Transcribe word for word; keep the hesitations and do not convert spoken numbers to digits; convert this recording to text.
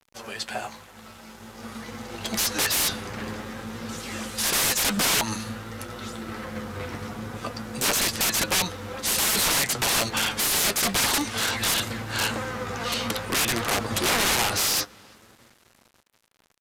Ways, pal. What's this? It's a bomb. It's a bomb. It's a bomb. It's a bomb. Radio problem. Yes.